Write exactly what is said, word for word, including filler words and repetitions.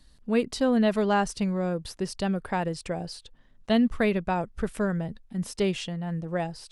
Wait till in everlasting robes this democrat is dressed, then prate about preferment and station and the rest.